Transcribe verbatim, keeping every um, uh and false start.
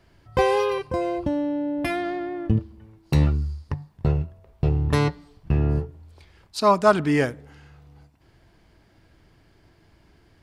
So that'd be it.